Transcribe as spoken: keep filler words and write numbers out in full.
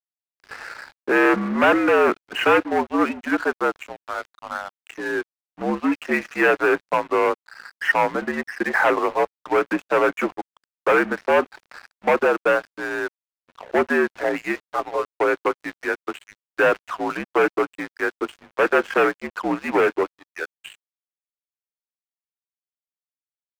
من شاید موضوع رو اینجوری خدمتشون عرض کنم که موضوع کیفیت استاندارد شامل یک سری حلقه ها باید بهش توجه بود. برای مثال ما در بحث خود تهیه مواد باید با کیفیت باشیم، در تولید باید با کیفیت باشیم و در شبکه توزیع باید با کیفیت باشیم.